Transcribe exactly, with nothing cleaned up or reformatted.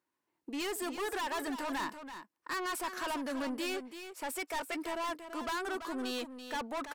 बियो जोबोद रागा जोंथावना। आं आसा खालामदोंमोन दि सासे कारपेन्टारआ गोबां रोखोमनि कापब'र्ड